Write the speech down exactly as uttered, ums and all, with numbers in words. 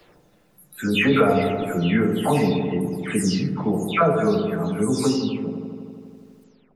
Le débat n'a lieu en effet que des discours pavloviens de l'opposition.